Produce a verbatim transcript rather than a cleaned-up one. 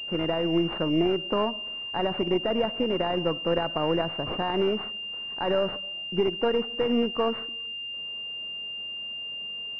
general Wilson Neto, a la secretaria general doctora Paola Sayanes, a los directores técnicos